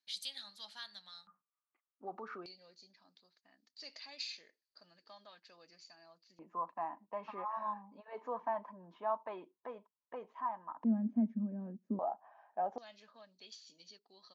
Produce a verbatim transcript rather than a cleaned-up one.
是经常做饭的吗？我不属于那种经常做饭的。最开始可能刚到这我就想要自己做饭，但是因为做饭它你需要备备备菜嘛，备完菜之后要做，然后做完之后你得洗那些锅和